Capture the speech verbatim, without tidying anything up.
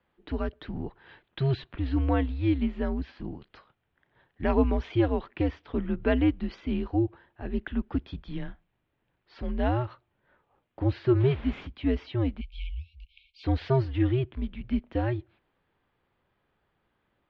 tour à tour, tous plus ou moins liés les uns aux autres. La romancière orchestre le ballet de ses héros avec le quotidien. Son art, consommer des situations et des dialogues, son sens du rythme et du détail,